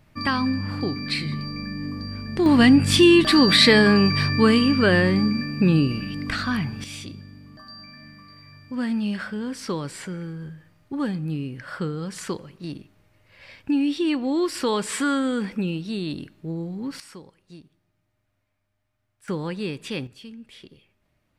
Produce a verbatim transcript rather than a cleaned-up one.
当户织，不闻机杼声，惟闻女叹息。问女何所思？问女何所忆？女亦无所思，女亦无所忆。昨夜见军帖，